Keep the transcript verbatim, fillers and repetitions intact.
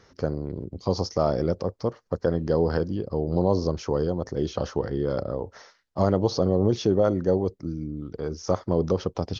كان مخصص لعائلات اكتر، فكان الجو هادي او منظم شويه، ما تلاقيش عشوائيه او او انا بص انا ما بعملش بقى الجو ال- الزحمه والدوشه بتاعت